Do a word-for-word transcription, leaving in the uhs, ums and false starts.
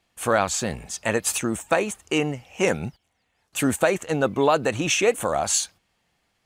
for our sins. And it's through faith in him, through faith in the blood that he shed for us,